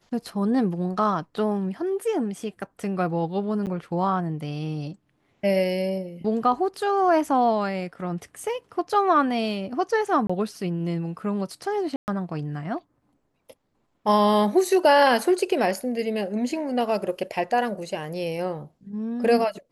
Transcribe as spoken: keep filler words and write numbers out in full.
근데 저는 뭔가 좀 현지 음식 같은 걸 먹어보는 걸 좋아하는데, 네. 뭔가 호주에서의 그런 특색? 호주만의, 호주에서만 먹을 수 있는 뭐 그런 거 추천해 주실 만한 거 있나요? 어, 호주가 솔직히 말씀드리면 음식 문화가 그렇게 발달한 곳이 아니에요. 음, 그래가지고